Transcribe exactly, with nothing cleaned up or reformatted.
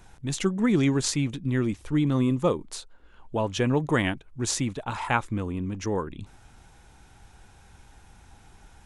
Mister Greeley received nearly three million votes, while General Grant received a half-million majority.